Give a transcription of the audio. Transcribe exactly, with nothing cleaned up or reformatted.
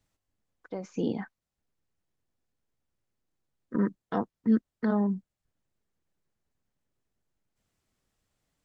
Crecida. Mm, oh, mm, no.